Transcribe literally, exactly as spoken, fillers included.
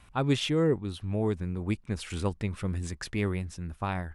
I was sure it was more than the weakness resulting from his experience in the fire.